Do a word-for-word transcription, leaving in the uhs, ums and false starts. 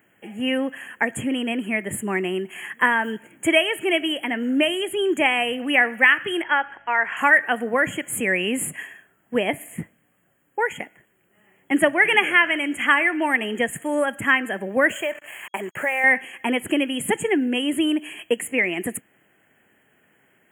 you are tuning in here this morning. Um, today is going to be an amazing day. We are wrapping up our Heart of Worship series with worship. And so we're going to have an entire morning just full of times of worship and prayer, and it's going to be such an amazing experience. It's